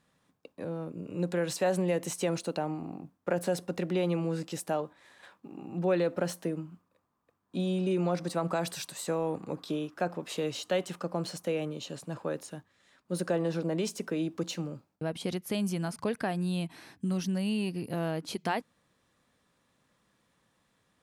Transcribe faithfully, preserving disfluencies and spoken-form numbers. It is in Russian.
Например, связано ли это с тем, что там процесс потребления музыки стал более простым? Или, может быть, вам кажется, что все окей? Как вообще считаете, в каком состоянии сейчас находится музыкальная журналистика и почему? Вообще рецензии, насколько они нужны э, читать?